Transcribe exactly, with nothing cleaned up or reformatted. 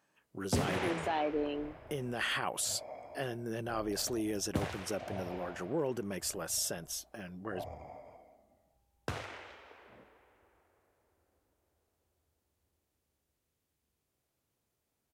residing, residing in the house. And then obviously as it opens up into the larger world, it makes less sense. And whereas